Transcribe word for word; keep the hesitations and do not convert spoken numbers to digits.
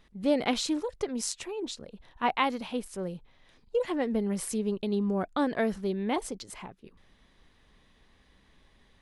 Then, as she looked at me strangely, I added hastily, "You haven't been receiving any more unearthly messages, have you?"